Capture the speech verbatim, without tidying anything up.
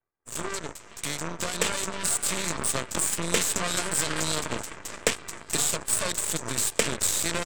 Wurde gegen dein eigenes Ziel, sag es nicht mal langsam hören. Ich hab Zeit für dich, Bitch. Jeder